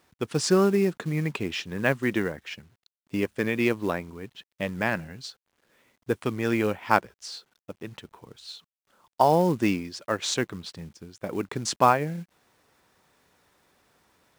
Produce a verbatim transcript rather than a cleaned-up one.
the facility of communication in every direction, the affinity of language and manners, the familiar habits of intercourse. All these are circumstances that would conspire